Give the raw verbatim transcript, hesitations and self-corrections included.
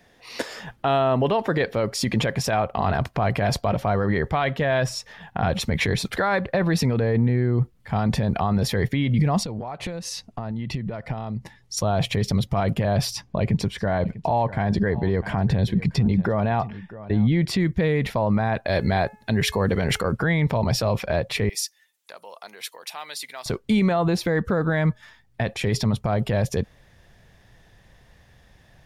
Um, well, don't forget, folks, you can check us out on Apple Podcasts, Spotify, wherever you get your podcasts. Uh, just make sure you're subscribed every single day. New content on this very feed. You can also watch us on youtube.com slash Chase Thomas Podcast. Like and subscribe. Like and subscribe. All kinds of great all video content as we continue growing out. Continue growing the out. YouTube page. Follow Matt at Matt underscore W underscore Green. Follow myself at Chase double underscore Thomas. You can also email this very program at Chase Thomas Podcast at